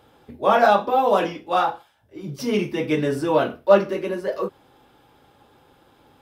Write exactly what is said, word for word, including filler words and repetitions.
Wale ambao wali wa nchi ilitengenezewa walitengeneza